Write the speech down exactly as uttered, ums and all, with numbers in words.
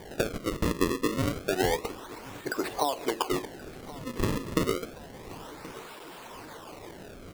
It was partly true.